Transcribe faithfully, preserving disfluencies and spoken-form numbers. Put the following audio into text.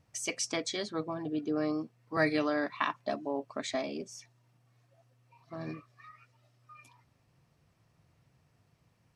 six stitches, we're going to be doing regular half double crochets. One,